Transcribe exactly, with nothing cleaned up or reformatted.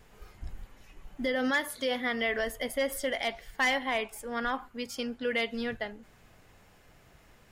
The Domesday Hundred was assessed at five heights, one of which included Newton.